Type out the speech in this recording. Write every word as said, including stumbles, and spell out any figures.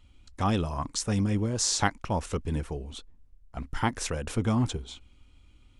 Skylarks, they may wear sackcloth for pinafores and packthread for garters.